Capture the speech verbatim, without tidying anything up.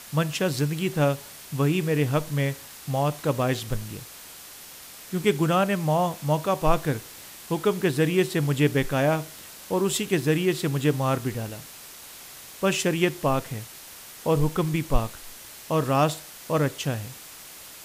منشا زندگی تھا وہی میرے حق میں موت کا باعث بن گیا، کیونکہ گناہ نے موقع پا کر حکم کے ذریعے سے مجھے بہکایا اور اسی کے ذریعے سے مجھے مار بھی ڈالا۔ بس شریعت پاک ہے اور حکم بھی پاک اور راست اور اچھا ہے۔